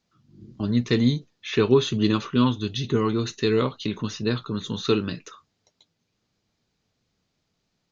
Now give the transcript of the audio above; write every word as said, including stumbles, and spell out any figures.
En Italie, Chéreau subit l'influence de Giorgio Strehler qu'il considère comme son seul maître.